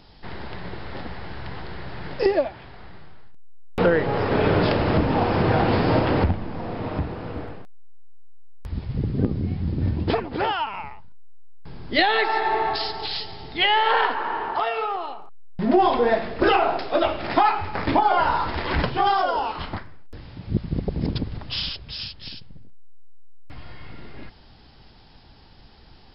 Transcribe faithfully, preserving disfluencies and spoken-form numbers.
Yeah. Three. Yes! Yeah! Oh! One way! Ha! Ha!